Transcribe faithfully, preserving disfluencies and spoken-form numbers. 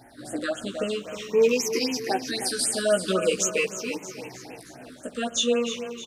сегашните министри, както и с други експерти. Така че